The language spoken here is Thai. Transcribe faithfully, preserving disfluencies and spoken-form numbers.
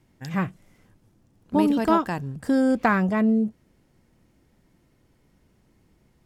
ค่ะพวกนี้ก็คือต่างกัน